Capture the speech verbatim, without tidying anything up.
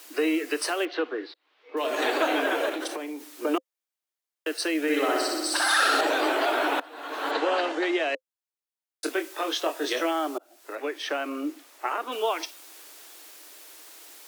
The the Teletubbies. Right. Can you explain? Not a T V licence. Well, yeah, it's a big post office yep. drama, correct. which um, I haven't watched.